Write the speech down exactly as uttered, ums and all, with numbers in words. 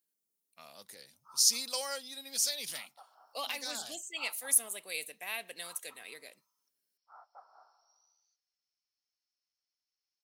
Uh, okay. See, Laura, you didn't even say anything. Well, oh I God. was listening at first, and I was like, wait, is it bad? But no, it's good now. You're good.